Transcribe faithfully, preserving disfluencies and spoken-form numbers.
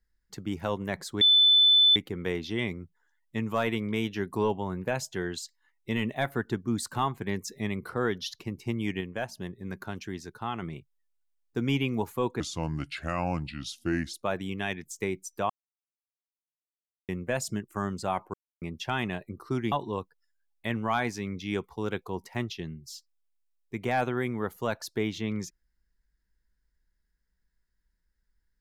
to be held next week in Beijing, inviting major global investors in an effort to boost confidence and encourage continued investment in the country's economy. The meeting will focus on the challenges faced by the United States investment firms operating in China, including outlook and rising geopolitical tensions. The gathering reflects Beijing's